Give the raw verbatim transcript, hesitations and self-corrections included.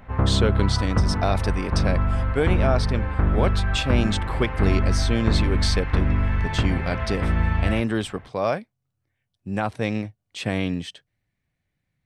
circumstances after the attack. Bernie asked him, what changed quickly as soon as you accepted that you are deaf? And Andrew's reply, nothing changed